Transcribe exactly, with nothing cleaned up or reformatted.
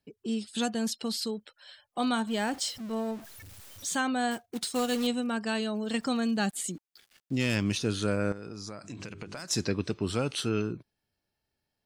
ich w żaden sposób omawiać, bo same utwory nie wymagają rekomendacji. Nie, myślę, że za interpretację tego typu rzeczy